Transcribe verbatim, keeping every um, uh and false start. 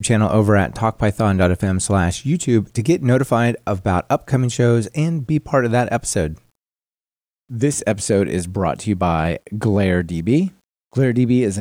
channel over at talkpython.fm slash YouTube to get notified about upcoming shows and be part of that episode. This episode is brought to you by GlareDB. GlareDB is